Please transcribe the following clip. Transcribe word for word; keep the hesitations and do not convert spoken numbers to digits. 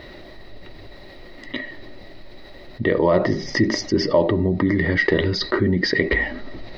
Der Ort ist Sitz des Automobilherstellers Koenigsegg.